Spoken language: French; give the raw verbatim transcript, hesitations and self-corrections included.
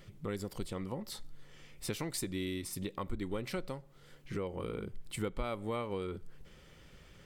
dans les entretiens de vente, sachant que c'est, des, c'est des, un peu des one-shot. Hein. Genre, euh, tu vas pas avoir... Euh,